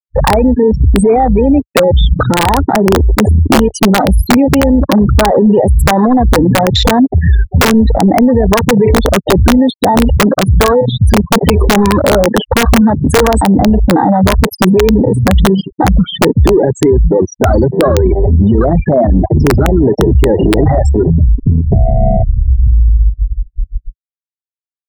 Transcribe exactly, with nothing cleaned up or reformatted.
eigentlich sehr wenig Deutsch sprach. Also das Mädchen war aus Syrien und war irgendwie erst zwei Monate in Deutschland und am Ende der Woche wirklich auf der Bühne stand und auf Deutsch zum Publikum äh, gesprochen hat. Sowas am Ende von einer Woche zu sehen, ist natürlich einfach schön. Du erzählst uns deine Story. Jura Fan, zusammen mit den Kirchen in Hessen.